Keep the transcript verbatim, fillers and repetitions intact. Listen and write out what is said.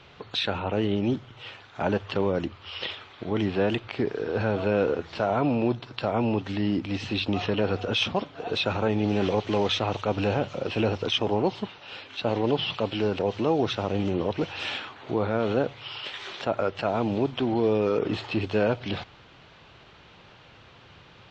شهرين على التوالي، ولذلك هذا تعمد تعمد لسجن ثلاثة أشهر، شهرين من العطلة وشهر قبلها، ثلاثة أشهر ونصف، شهر ونصف قبل العطلة وشهرين من العطلة، وهذا تعمد واستهداف